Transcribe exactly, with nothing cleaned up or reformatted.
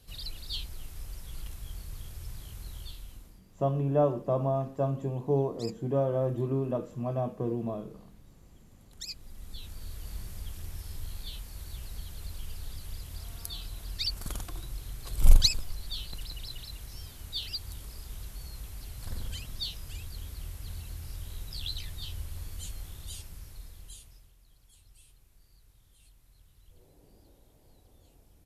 Sang Nila Utama Chang Chung Ho and Sundarajulu Laksmana Perumal.